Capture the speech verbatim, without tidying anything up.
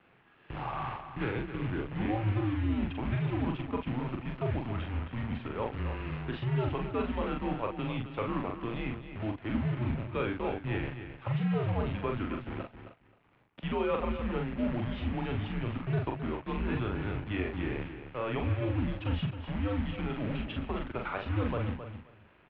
근데 음, 전체적으로 집값이 오르면서 비슷한 모습을 지금 보이고 있어요. 십 년 전까지만 해도 봤더니 자료를 봤더니 뭐 대부분 국가에서 예, 삼십 년 상환이 일반적이었습니다. 길어야 삼십 년이고 뭐 이십오 년, 이십 년도 끝냈었고요. 그런데 전에는 예, 예. 아, 영국은 이천십구 년 기준에서 오십칠 퍼센트가 사십 년 만기